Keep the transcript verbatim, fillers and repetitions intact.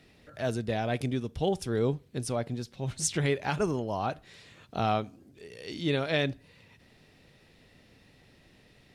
As a dad, I can do the pull through, and so I can just pull straight out of the lot. Um, you know, and